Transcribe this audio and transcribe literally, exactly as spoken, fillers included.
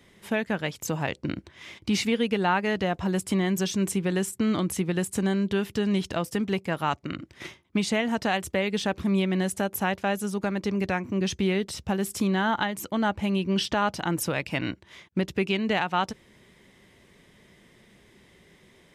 Völkerrecht zu halten. Die schwierige Lage der palästinensischen Zivilisten und Zivilistinnen dürfte nicht aus dem Blick geraten. Michel hatte als belgischer Premierminister zeitweise sogar mit dem Gedanken gespielt, Palästina als unabhängigen Staat anzuerkennen. Mit Beginn der erwarteten